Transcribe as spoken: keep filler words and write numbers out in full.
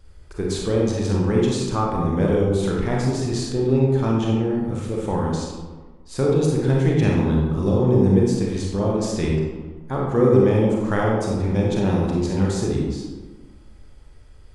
that spreads his umbrageous top in the meadow surpasses his spindling congener of the forest. So does the country gentleman, alone in the midst of his broad estate, outgrow the man of crowds and conventionalities in our cities.